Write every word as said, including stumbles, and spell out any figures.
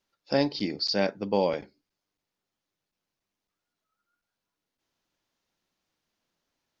"Thank you," said the boy.